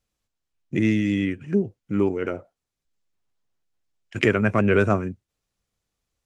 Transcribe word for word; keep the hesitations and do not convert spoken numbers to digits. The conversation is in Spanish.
Y Lu, Lu era, que eran españoles también.